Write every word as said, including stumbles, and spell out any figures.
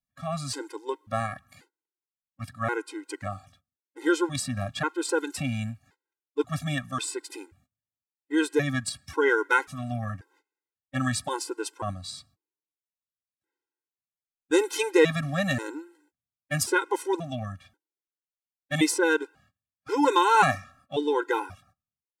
causes him to look back with gratitude to God. And here's where we see that. Chapter seventeen, look with me at verse sixteen. Here's David's prayer back to the Lord in response to this promise. Then King David went in and sat before the Lord. And he said, "Who am I, O Lord God,